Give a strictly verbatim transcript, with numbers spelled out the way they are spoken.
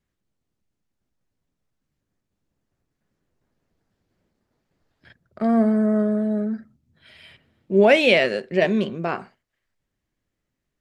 嗯，我也人民吧。